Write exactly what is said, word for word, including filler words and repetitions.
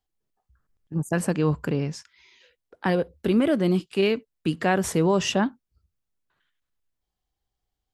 la salsa que vos crees. Al- primero tenés que picar cebolla,